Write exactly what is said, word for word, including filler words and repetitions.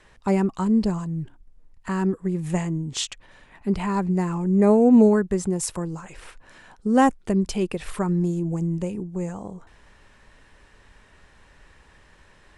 I am undone, am revenged, and have now no more business for life. Let them take it from me when they will.